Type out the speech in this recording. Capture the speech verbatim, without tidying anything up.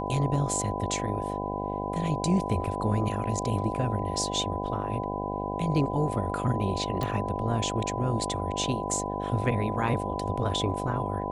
Annabelle said the truth, that I do think of going out as daily governess, she replied, bending over a carnation to hide the blush which rose to her cheeks, a very rival to the blushing flower.